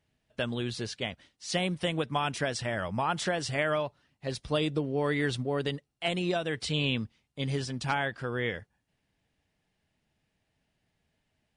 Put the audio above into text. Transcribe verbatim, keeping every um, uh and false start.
them lose this game. Same thing with Montrezl Harrell. Montrezl Harrell has played the Warriors more than any other team in his entire career.